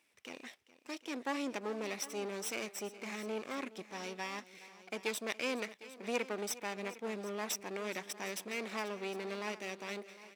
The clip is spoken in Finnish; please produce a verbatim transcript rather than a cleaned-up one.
Kaikkein pahinta mun mielestä siinä on se, että siitä tehdään niin arkipäivää, että jos mä en virpomispäivänä pue mun lasta noidaksi, tai jos mä en Halloweenina laita jotain